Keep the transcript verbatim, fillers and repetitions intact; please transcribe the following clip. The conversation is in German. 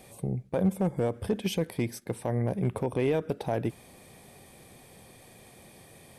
beim Verhör britischer Kriegsgefangener in Korea beteiligt.